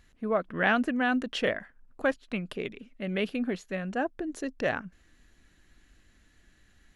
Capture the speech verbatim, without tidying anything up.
He walked round and round the chair, questioning Katy and making her stand up and sit down.